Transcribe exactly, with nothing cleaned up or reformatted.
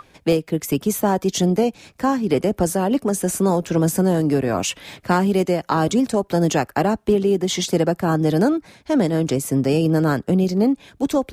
ve kırk sekiz saat içinde Kahire'de pazarlık masasına oturmasını öngörüyor. Kahire'de acil toplanacak Arap Birliği Dışişleri Bakanlarının hemen öncesinde yayınlanan önerinin bu toplantı